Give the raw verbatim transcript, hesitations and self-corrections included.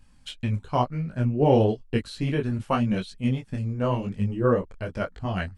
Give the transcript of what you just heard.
in cotton and wool exceeded in fineness anything known in Europe at that time.